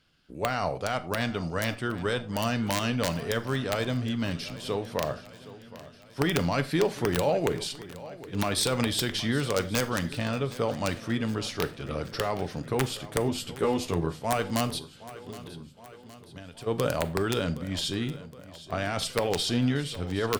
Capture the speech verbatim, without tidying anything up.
Wow, that random ranter read my mind on every item he mentioned so far. Freedom, I feel free always. In my seventy-six years, I've never in Canada felt my freedom restricted. I've traveled from coast to coast to coast over five months. Manitoba, Alberta, and B C. I asked fellow seniors, have you ever